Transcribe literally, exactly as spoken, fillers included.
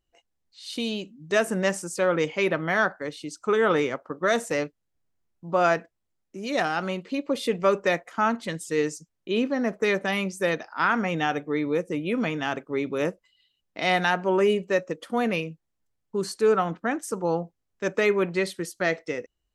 she doesn't necessarily hate America. She's clearly a progressive, but yeah, I mean, people should vote their consciences, even if there are things that I may not agree with or you may not agree with. And I believe that the twenty who stood on principle, that they were disrespected.